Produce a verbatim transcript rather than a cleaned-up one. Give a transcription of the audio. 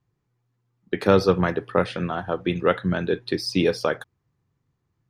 Because of my depression, I have been recommended to see a psychiatrist.